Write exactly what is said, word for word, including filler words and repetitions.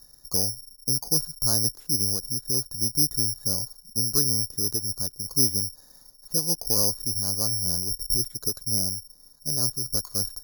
goal, in course of time achieving what he feels to be due to himself in bringing to a dignified conclusion several quarrels he has on hand with the pastry cook's man, announces breakfast